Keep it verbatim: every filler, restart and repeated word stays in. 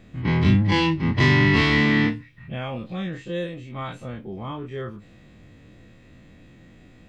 Now, on the cleaner settings, you might think, well, why would you ever